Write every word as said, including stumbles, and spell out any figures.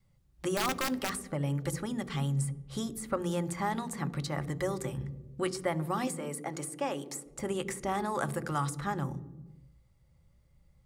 The argon gas filling between the panes heats from the internal temperature of the building, which then rises and escapes to the external of the glass panel.